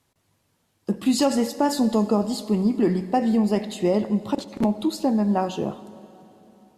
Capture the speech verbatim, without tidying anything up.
Plusieurs espaces sont encore disponibles, les pavillons actuels ont pratiquement tous la même largeur.